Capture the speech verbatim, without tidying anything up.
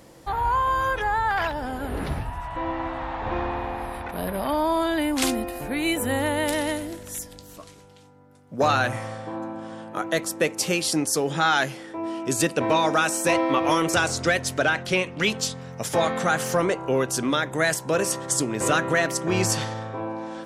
But only when it freezes. Why are expectations so high? Is it the bar I set, my arms I stretch, but I can't reach? A far cry from it, or it's in my grasp, but as soon as I grab, squeeze,